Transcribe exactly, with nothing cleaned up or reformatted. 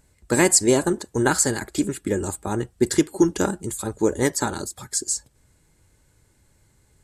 Bereits während und nach seiner aktiven Spielerlaufbahn betrieb Kunter in Frankfurt eine Zahnarztpraxis.